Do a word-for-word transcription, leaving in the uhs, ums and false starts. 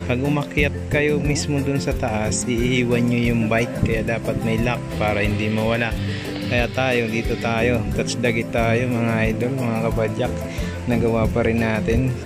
Pag umakyat kayo mismo dun sa taas, iiwan nyo yung bike, kaya dapat may lock para hindi mawala. Kaya tayo, dito tayo, touch the gate tayo mga idol, mga kabadyak. Nagawa pa rin natin.